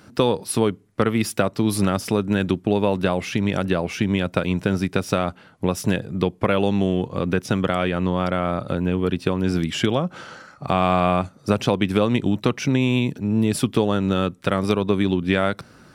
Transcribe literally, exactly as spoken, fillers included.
To svoj prvý status následne duploval ďalšími a ďalšími a tá intenzita sa vlastne do prelomu decembra a januára neuveriteľne zvýšila. A začal byť veľmi útočný. Nie sú to len transrodoví ľudia.